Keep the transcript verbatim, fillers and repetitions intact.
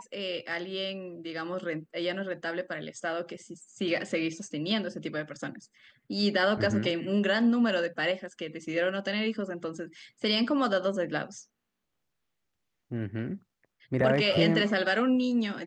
eh, alguien, digamos, ren- ella no es rentable para el Estado que sí- siga seguir sosteniendo ese tipo de personas. Y dado caso que Ujú. hay un gran número de parejas que decidieron no tener hijos, entonces serían como dados aislados. Ujú. Mira, ve Porque que entre salvar un niño